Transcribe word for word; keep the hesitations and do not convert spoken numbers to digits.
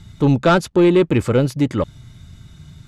तुमकांच पयलें प्रिफरन्स दितलो.